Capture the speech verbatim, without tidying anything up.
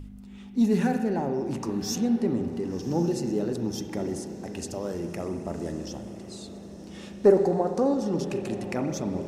y dejar de lado y conscientemente los nobles ideales musicales a que estaba dedicado un par de años antes. Pero como a todos los que criticamos a Mozart,